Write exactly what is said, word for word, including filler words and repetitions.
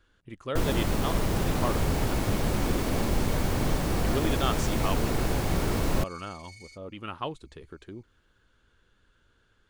He declared that he did not think hard of it. He really did not see how he could about her now, without even a house to take her to.